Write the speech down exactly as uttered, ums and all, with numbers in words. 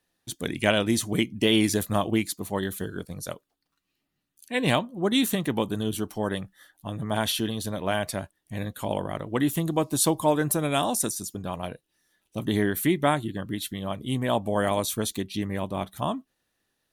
but you got to at least wait days, if not weeks, before you figure things out. Anyhow, what do you think about the news reporting on the mass shootings in Atlanta and in Colorado? What do you think about the so-called incident analysis that's been done on it? Love to hear your feedback. You can reach me on email, borealisrisk at gmail dot com.